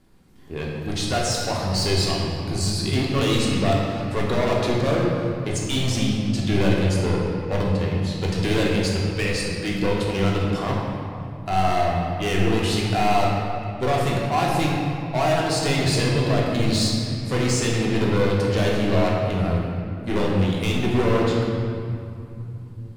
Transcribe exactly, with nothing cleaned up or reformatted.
Yeah, which that's fucking says something, because it's not easy, but for a guy like Tupou, it's easy to do that against the bottom teams, but to do that against the best of big dogs when you're under the pump, uh, yeah, really interesting. Uh, but I think, I think, I understand your sentiment, like, is Freddie sending a bit of a to Jakey, like, you know, you're on the end of your origin.